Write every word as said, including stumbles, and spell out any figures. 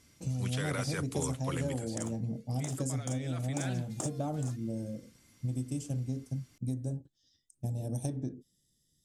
Muchas gracias por, por la invitación. Listo para vivir la final. بحب اعمل مديتيشن جدا جدا يعني بحب